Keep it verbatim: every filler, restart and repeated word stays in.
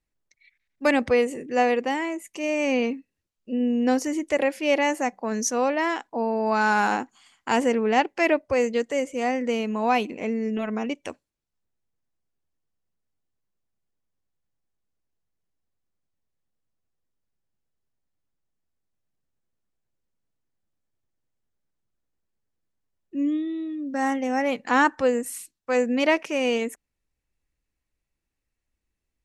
Bueno, pues la verdad es que no sé si te refieras a consola o a, a celular, pero pues yo te decía el de mobile, el normalito. Mm, vale, vale. Ah, pues, pues mira que